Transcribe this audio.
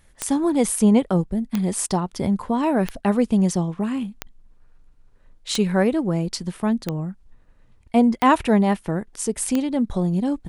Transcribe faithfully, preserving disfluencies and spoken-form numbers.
Someone has seen it open and has stopped to inquire if everything is all right. She hurried away to the front door, and after an effort succeeded in pulling it open.